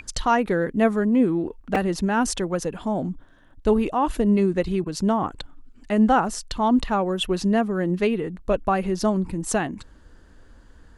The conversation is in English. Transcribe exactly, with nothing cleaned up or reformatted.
Tiger never knew that his master was at home, though he often knew that he was not, and thus Tom Towers was never invaded but by his own consent.